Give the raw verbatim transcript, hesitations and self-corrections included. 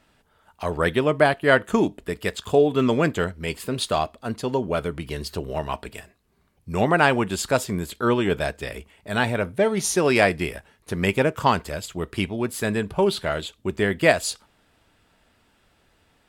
A regular backyard coop that gets cold in the winter makes them stop until the weather begins to warm up again. Norm and I were discussing this earlier that day, and I had a very silly idea to make it a contest where people would send in postcards with their guesses